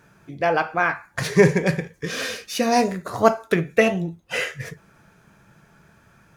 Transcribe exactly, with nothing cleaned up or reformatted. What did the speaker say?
น่ารักมาก เชี่ย แม่งโคตรตื่นเต้น